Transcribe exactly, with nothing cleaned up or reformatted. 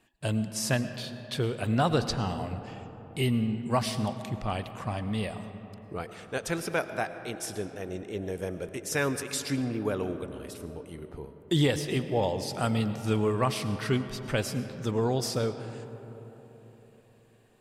and sent to another town in Russian-occupied Crimea. Right. Now, tell us about that incident then in, in November. It sounds extremely well organised from what you report. Yes, it was. I mean, there were Russian troops present. There were also